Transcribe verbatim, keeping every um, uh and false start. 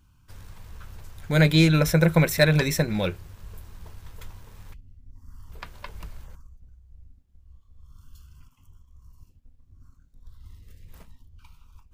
Bueno, aquí los centros comerciales le dicen mall.